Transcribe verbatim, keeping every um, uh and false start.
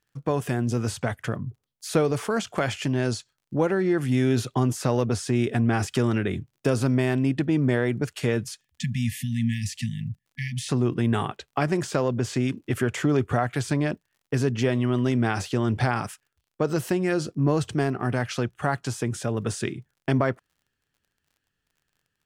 both ends of the spectrum. So the first question is, what are your views on celibacy and masculinity? Does a man need to be married with kids to be fully masculine? Absolutely not. I think celibacy, if you're truly practicing it, is a genuinely masculine path. But the thing is, most men aren't actually practicing celibacy. And by